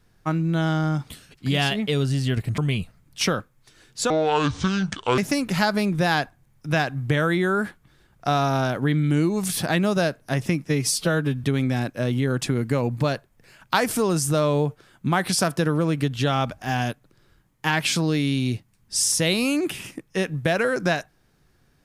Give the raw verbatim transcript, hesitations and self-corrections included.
on uh, P C? Yeah, it was easier to control for me. Sure. So oh, I think I, I think having that that barrier uh, removed. I know that I think they started doing that a year or two ago, but I feel as though Microsoft did a really good job at actually saying it better that